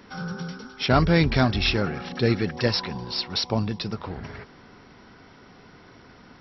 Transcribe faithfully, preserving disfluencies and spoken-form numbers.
Champaign County Sheriff David Deskins responded to the call.